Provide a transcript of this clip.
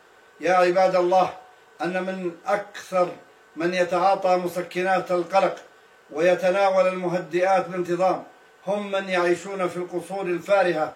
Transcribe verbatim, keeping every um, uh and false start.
يا عباد الله، أن من أكثر من يتعاطى مسكنات القلق ويتناول المهدئات بانتظام هم من يعيشون في القصور الفارهة